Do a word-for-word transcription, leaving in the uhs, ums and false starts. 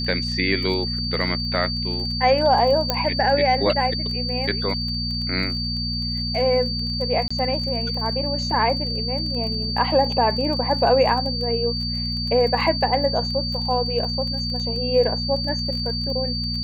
تمثيله في الدراما بتاعته. ايوه ايوه بحب قوي قلبت عادل امام. امم في رياكشناته يعني تعبير وش عادل امام يعني من احلى التعبير وبحب قوي اعمل زيه. بحب اقلد اصوات صحابي، اصوات ناس مشاهير، اصوات ناس في الكرتون.